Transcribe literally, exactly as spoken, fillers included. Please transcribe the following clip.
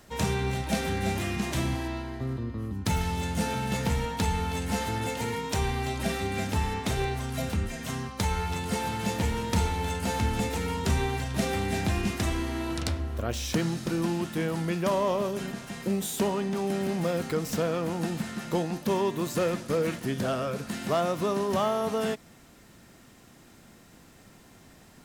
Traz sempre o teu melhor, um sonho, uma canção, com todos a partilhar, lado a lado.